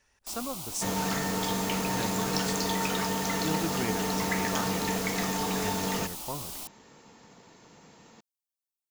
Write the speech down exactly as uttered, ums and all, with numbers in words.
Some of the signs and ministries yield a greater quantity and a greater quality.